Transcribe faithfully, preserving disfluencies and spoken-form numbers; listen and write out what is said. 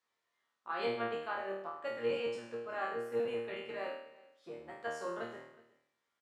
அயல்வண்டிக்காரரு பக்கத்திலேயே எச்சில் துப்புறாரு, சிறுநீர் கழிக்கிறாரு. என்னத்த சொல்றது?